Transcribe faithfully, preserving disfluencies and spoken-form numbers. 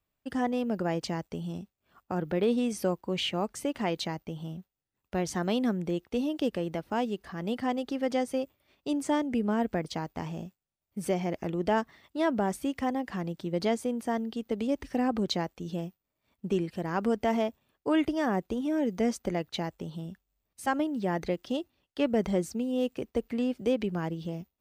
کھانے منگوائے جاتے ہیں اور بڑے ہی ذوق و شوق سے کھائے جاتے ہیں، پر سامعین ہم دیکھتے ہیں کہ کئی دفعہ یہ کھانے کھانے کی وجہ سے انسان بیمار پڑ جاتا ہے۔ زہر آلودہ یا باسی کھانا کھانے کی وجہ سے انسان کی طبیعت خراب ہو جاتی ہے، دل خراب ہوتا ہے، الٹیاں آتی ہیں اور دست لگ جاتے ہیں۔ سامعین یاد رکھیں کہ بدہضمی ایک تکلیف دہ بیماری ہے